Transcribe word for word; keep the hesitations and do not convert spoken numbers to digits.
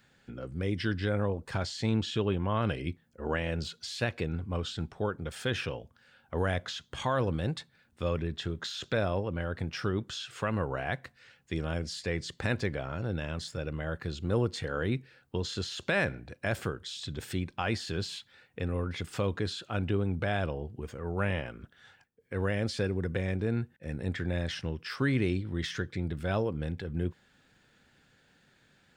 of Major General Qasem Soleimani, Iran's second most important official. Iraq's parliament voted to expel American troops from Iraq. The United States Pentagon announced that America's military will suspend efforts to defeat ISIS in order to focus on doing battle with Iran. Iran said it would abandon an international treaty restricting development of nuclear